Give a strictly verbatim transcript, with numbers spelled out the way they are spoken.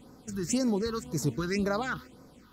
de cien modelos que se pueden grabar.